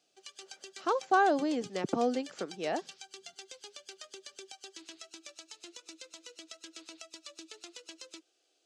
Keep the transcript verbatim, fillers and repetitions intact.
How far away is Nepal Link from here?